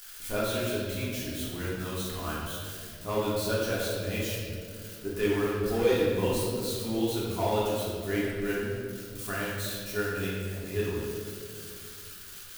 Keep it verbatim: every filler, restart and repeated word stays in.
Professors and teachers were in those times held in such estimation that they were employed in most of the schools and colleges of Great Britain, France, Germany, and Italy.